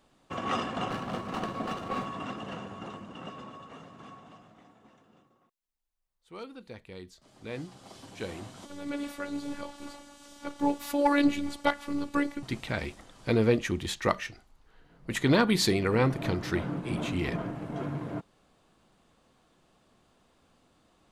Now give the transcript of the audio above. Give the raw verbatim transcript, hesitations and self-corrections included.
So over the decades, Len, Jane and their many friends and helpers have brought four engines back from the brink of decay and eventual destruction, which can now be seen around the country each year.